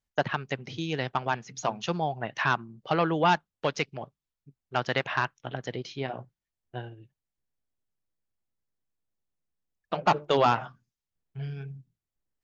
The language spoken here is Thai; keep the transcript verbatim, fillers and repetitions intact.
จะทำเต็มที่เลยบางวันสิบสองชั่วโมงเลยทำเพราะเรารู้ว่าโปรเจกต์หมดเราจะได้พักแล้วเราจะได้เที่ยวเออต้องปรับตัวอืม